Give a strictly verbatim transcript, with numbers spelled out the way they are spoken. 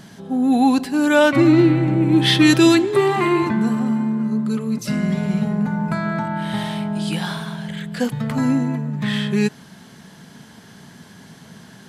Утро дышит у ней на груди, ярко пышет.